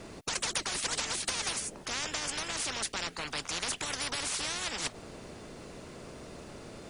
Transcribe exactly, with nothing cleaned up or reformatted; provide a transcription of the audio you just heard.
Porque te confunden ustedes. Candace, no lo hacemos para competir, es por diversión.